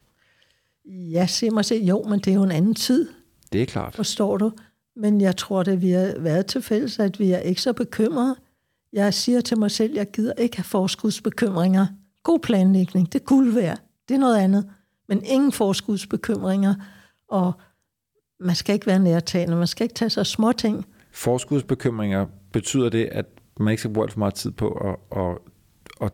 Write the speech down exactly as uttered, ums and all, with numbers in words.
Jeg siger mig selv, jo, men det er jo en anden tid. Det er klart. Forstår du? Men jeg tror, at vi har været til fælles, at vi er ikke så bekymrede. Jeg siger til mig selv, at jeg gider ikke have forskudsbekymringer. God planlægning, det kunne være. Det er noget andet. Men ingen forskudsbekymringer. Og man skal ikke være nærtagende. Man skal ikke tage sig små ting. Forskudsbekymringer, betyder det, at man ikke skal bruge alt for meget tid på at, at, at